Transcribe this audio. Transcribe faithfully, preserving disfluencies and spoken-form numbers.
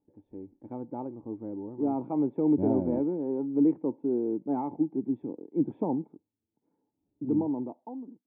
Daar gaan we het dadelijk nog over hebben hoor. Maar... Ja, daar gaan we het zo meteen ja, over ja. hebben. Uh, wellicht dat, uh, nou ja goed, het is interessant. De man aan de andere